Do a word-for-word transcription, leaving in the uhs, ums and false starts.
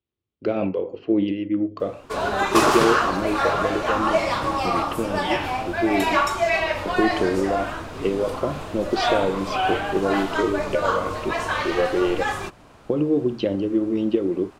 gamba okufuuyira ebiwuka okuggyawo amazzi agalugamu mu bitundu bibiri okwetooloola ewaka n'okusaawa ensiko we bayetoolodde abantu we babeera. Waliwo obujjanjabi obw'enjawulo